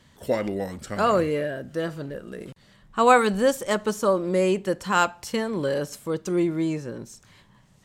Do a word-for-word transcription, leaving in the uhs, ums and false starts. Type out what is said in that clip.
quite a long time. Oh, yeah, definitely. However, this episode made the top ten list for three reasons.